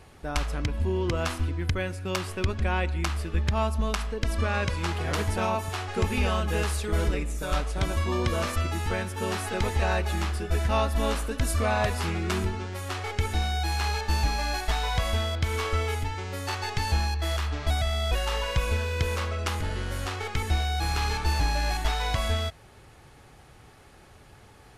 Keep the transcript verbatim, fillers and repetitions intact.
Now time to fool us, keep your friends close, they will guide you to the cosmos that describes you. Carrots off, go beyond us, you're a late star. Time to fool us, keep your friends close, they will guide you to the cosmos that describes you.